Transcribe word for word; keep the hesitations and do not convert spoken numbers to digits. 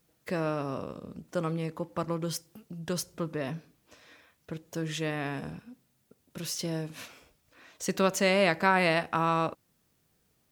to na mě jako padlo dost, dost blbě, protože prostě situace je, jaká je a